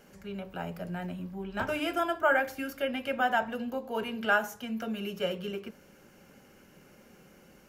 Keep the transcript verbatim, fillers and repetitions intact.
Sunscreen apply करना नहीं भूलना। तो ये दोनों प्रोडक्ट्स यूज करने के बाद आप लोगों को कोरियन ग्लास स्किन तो मिल ही जाएगी, लेकिन